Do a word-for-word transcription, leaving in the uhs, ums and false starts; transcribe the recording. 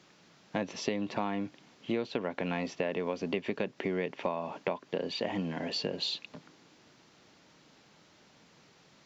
At the same time, he also recognized that it was a difficult period for doctors and nurses.